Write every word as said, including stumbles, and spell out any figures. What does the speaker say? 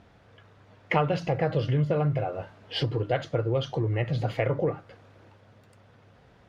Cal destacar dos llums de l'entrada, suportats per dues columnetes de ferro colat.